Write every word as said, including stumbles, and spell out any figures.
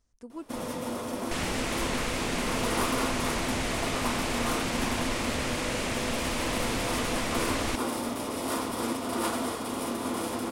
The wood...